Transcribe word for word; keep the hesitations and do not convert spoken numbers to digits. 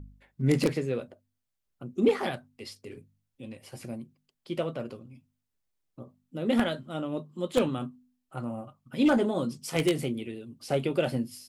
めちゃくちゃ強かった。あの梅原って知ってるよね、さすがに。聞いたことあると思うね。梅原、あの、も、もちろん、まあ、あの、今でも最前線にいる最強クラスに